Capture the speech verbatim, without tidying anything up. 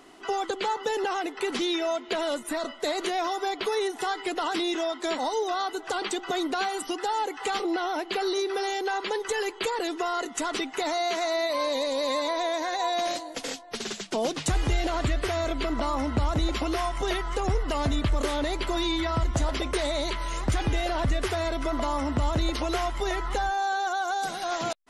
ओट बाबे नानक दी ओट सिर ते जे होवे कोई सकदा नहीं रोक हो आदतां च पैंदा है सुधार करना गली मिले ना मंजिल घर बार छड्ड के ओ छड्डे ना जे पैर बंदा हुंदा नहीं फ्लॉप हिट हुंदा नहीं पुराने कोई यार छड्ड के छड्डे ना जे पैर बंदा हुंदा नहीं फ्लॉप हिट